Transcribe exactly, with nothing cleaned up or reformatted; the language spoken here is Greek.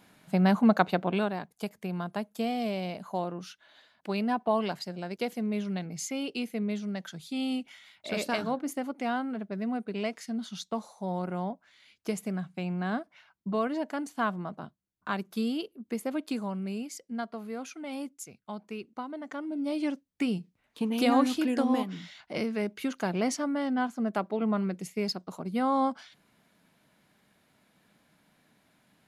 Αθήνα έχουμε κάποια πολύ ωραία και κτήματα και χώρους που είναι απόλαυση, δηλαδή και θυμίζουν νησί ή θυμίζουν εξοχή. Ε, εγώ πιστεύω ότι αν, ρε παιδί μου, επιλέξεις ένα σωστό χώρο και στην Αθήνα, μπορείς να κάνεις θαύματα. Αρκεί, πιστεύω, και οι γονείς να το βιώσουν έτσι, ότι πάμε να κάνουμε μια γιορτή. Και, και όχι το ε, ποιους καλέσαμε να έρθουν τα πούλμαν με τις θείες από το χωριό.